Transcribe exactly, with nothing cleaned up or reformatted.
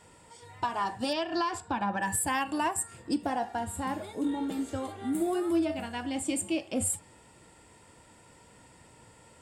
para verlas, para abrazarlas y para pasar un momento muy, muy agradable. Así es que es